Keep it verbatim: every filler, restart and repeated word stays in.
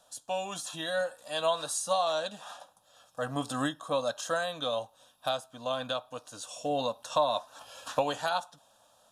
exposed here, and on the side, where I move the recoil, that triangle has to be lined up with this hole up top. But we have to